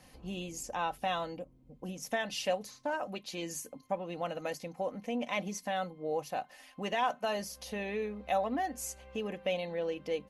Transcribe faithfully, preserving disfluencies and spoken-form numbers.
He's uh, found he's found shelter, which is probably one of the most important things, and he's found water. Without those two elements, he would have been in really deep